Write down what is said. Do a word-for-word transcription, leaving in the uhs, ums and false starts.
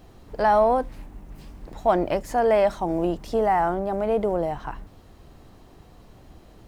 แล้วผลเอ็กซเรย์ของวีคที่แล้วยังไม่ได้ดูเลยค่ะ